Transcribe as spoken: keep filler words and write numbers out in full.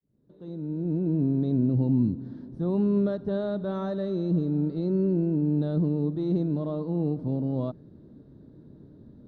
منهم ثم تاب عليهم إنه بهم رؤوف رحيم